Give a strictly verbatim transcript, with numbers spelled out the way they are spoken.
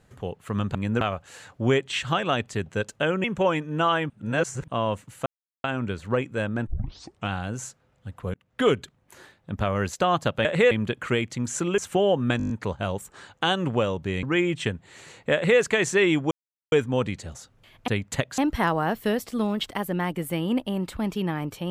report from in the hour, which highlighted that only zero point nine of founders rate their mental as, I quote, good. Empower is a startup aimed at creating solutions for mental health and well-being region. Uh, here's K C with, with more details. Empower first launched as a magazine in twenty nineteen.